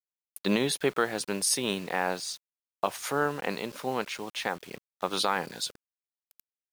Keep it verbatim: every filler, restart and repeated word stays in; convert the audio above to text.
The newspaper has been seen as "a firm and influential champion of Zionism".